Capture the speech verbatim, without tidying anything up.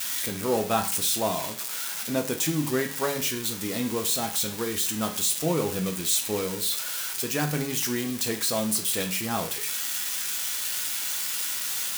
can hurl back the Slav, and that the two great branches of the Anglo-Saxon race do not despoil him of his spoils, the Japanese dream takes on substantiality.